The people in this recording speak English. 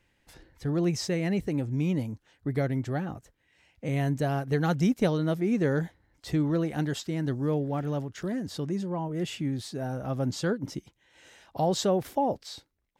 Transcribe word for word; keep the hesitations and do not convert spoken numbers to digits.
to really say anything of meaning regarding drought. And uh, they're not detailed enough either to really understand the real water level trends. So these are all issues uh, of uncertainty. Also, faults.